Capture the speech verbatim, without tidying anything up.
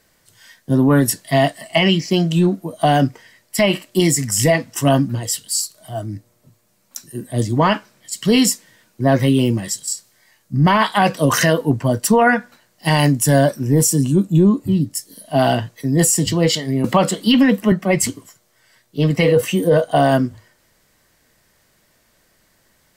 In other words, uh, anything you um, take is exempt from Maasros. Um, as you want, as you please, without taking any Maasros. Ma'at ochel upatur, and uh, this is you you eat uh, in this situation in your patur, even if by tziruf. You even take a few uh, um,